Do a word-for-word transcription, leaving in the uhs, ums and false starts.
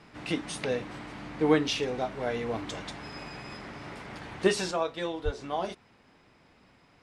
keeps the, the windshield up where you want it. This is our gilder's knife.